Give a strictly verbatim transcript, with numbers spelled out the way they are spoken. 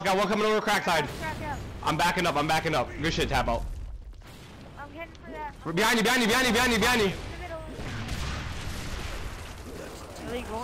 Got one coming over crack side. I'm backing up, I'm backing up. Good shit, tap out. I'm heading for that. Behind you, behind you, behind you, behind you, behind you.